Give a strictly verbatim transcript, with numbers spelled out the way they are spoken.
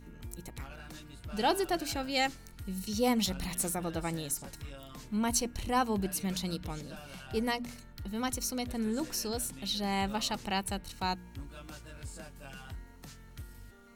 itp. Drodzy tatusiowie, wiem, że praca zawodowa nie jest łatwa. Macie prawo być zmęczeni po niej. Jednak wy macie w sumie ten luksus, że wasza praca trwa